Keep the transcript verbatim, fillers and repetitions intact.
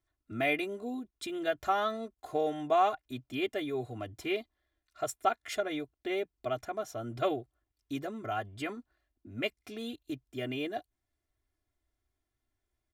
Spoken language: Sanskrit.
मैडिङ्गु चिंगथाङ्ग्खोम्बा इत्येतयोः मध्ये हस्ताक्षरयुक्ते प्रथमसन्धौ इदं राज्यं मेक्ली इत्यनेन